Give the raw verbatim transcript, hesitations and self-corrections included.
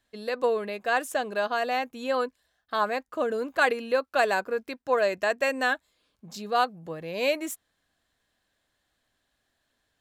आशिल्ले भोंवडेकार संग्रहालयांत येवन हांवें खणून काडिल्ल्यो कलाकृती पळयतां तेन्ना जिवाक बरें दिसता.